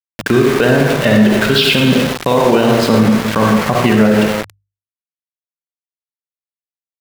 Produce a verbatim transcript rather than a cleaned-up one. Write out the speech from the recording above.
Good Bad and Christian Thorwaldsen from Copyright.